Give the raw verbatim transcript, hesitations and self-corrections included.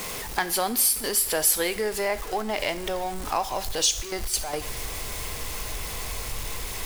Ansonsten ist das Regelwerk ohne Änderungen auch auf das Spiel zwei